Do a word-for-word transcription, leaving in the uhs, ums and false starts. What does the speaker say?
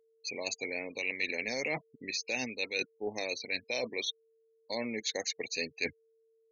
sel aastal jäänud alla miljoni euro, mis tähendab, et puhas rentaablus on üks kaks protsenti.